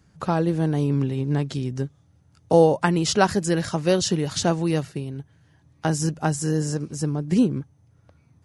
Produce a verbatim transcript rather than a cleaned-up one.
קל לי ונעים לי, נגיד, או אני אשלח את זה לחבר שלי, עכשיו הוא יבין, אז, אז זה, זה, זה מדהים.